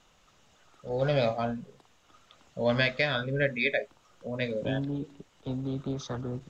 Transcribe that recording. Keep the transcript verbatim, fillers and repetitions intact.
ඕනේ මේක ගන්න. ඕනේ මේක කියන්නේ අන්ලිමිටඩ් data. ඕනේ ඒක ගන්න. M B P shadow